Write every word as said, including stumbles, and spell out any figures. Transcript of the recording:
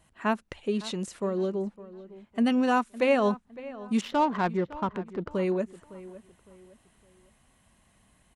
Have patience for a little, and then without fail, you shall have your puppets to play with.